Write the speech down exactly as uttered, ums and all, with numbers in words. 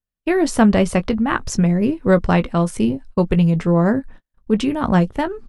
"Here are some dissected maps, Mary," replied Elsie, opening a drawer. "Would you not like them?"